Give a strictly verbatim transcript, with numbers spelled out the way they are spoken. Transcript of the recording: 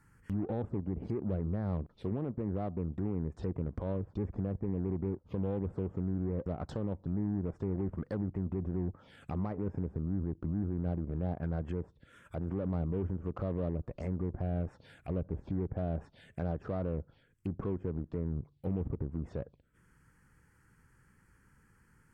You also get hit right now. So one of the things I've been doing is taking a pause, disconnecting a little bit from all the social media. I turn off the news. I stay away from everything digital. I might listen to some music, but usually not even that. And I just, I just let my emotions recover. I let the anger pass. I let the fear pass. And I try to approach everything almost with a reset.